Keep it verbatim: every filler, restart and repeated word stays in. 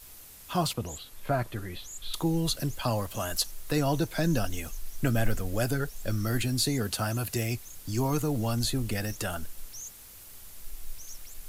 Hospitals, factories, schools, and power plants, they all depend on you. No matter the weather, emergency, or time of day, you're the ones who get it done.